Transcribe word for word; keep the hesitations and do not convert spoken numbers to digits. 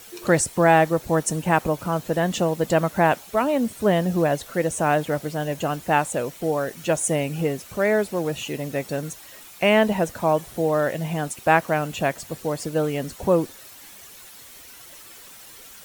Chris Bragg reports in Capitol Confidential that Democrat Brian Flynn, who has criticized Representative John Faso for just saying his prayers were with shooting victims, and has called for enhanced background checks before civilians, quote,